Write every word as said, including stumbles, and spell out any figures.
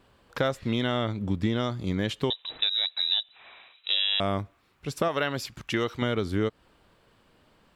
Каст мина година и нещо. А, през това време си почивахме, развивахме